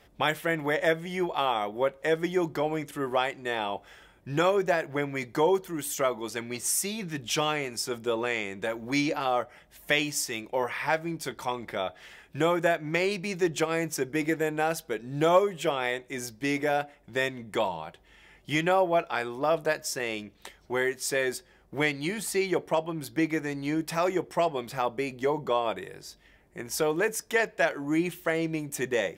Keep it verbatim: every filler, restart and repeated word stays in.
My friend, wherever you are, whatever you're going through right now, know that when we go through struggles and we see the giants of the land that we are facing or having to conquer, know that maybe the giants are bigger than us, but no giant is bigger than God. You know what? I love that saying where it says, when you see your problems bigger than you, tell your problems how big your God is. And so let's get that reframing today.